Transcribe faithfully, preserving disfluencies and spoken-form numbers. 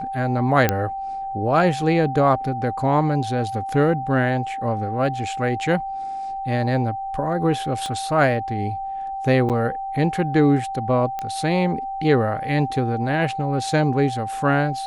and the Mitre, wisely adopted the Commons as the third branch of the legislature, and in the progress of society, they were introduced about the same era into the National Assemblies of France